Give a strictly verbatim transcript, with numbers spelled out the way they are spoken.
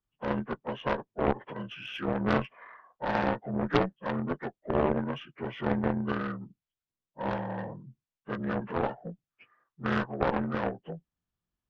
han de pasar por transiciones, uh, como yo. A mí me tocó una situación donde uh, tenía un trabajo, me robaron mi auto